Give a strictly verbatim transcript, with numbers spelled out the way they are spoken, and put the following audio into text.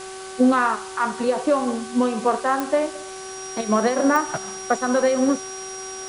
unha ampliación moi importante e moderna, pasando de uns